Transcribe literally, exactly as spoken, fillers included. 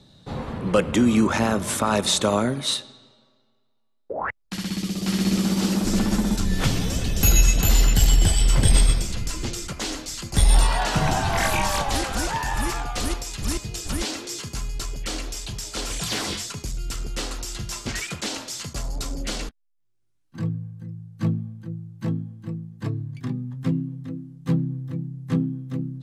But do you have five stars?